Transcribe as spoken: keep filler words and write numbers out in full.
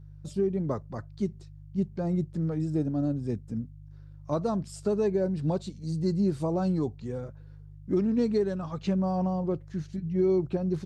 söyleyeyim, bak bak git. Git, ben gittim, izledim, analiz ettim. Adam stada gelmiş, maçı izlediği falan yok ya. Önüne gelene hakeme ana avrat küfür diyor. Kendi